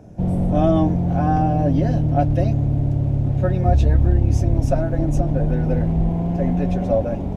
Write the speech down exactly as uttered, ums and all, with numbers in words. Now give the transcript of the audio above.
Um, uh, yeah, I think pretty much every single Saturday and Sunday they're there taking pictures all day.